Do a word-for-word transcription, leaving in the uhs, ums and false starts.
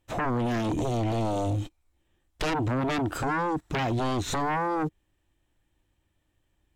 ผู้ใหญ่อีหลีท่านผู้นั้นคือพระเยซู